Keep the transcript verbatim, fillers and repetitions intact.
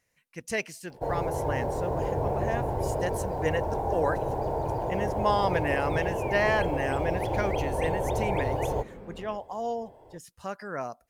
could take us to the promised land. So on behalf of Stetson Bennett the fourth, and his mom and them, and his dad and them, and his coaches, and his teammates, would y'all all just pucker up